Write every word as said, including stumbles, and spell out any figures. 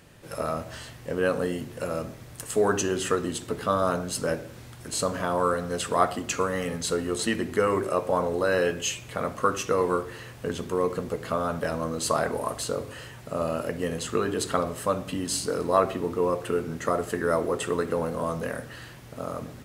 Uh, evidently uh, forages for these pecans that somehow are in this rocky terrain, and so you'll see the goat up on a ledge kind of perched over. There's a broken pecan down on the sidewalk. So uh, again, it's really just kind of a fun piece. A lot of people go up to it and try to figure out what's really going on there. Um,